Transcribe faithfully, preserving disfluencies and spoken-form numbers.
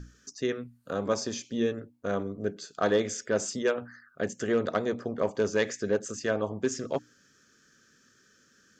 System, äh, was sie spielen, ähm, mit Alex Garcia als Dreh- und Angelpunkt auf der sechs, der letztes Jahr noch ein bisschen off